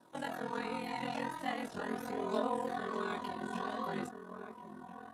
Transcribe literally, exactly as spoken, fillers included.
That's the way it is, that is what it's to open working.